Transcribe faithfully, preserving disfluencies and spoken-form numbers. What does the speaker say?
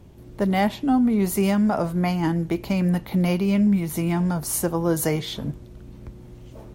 The National Museum of Man became the Canadian Museum of Civilization.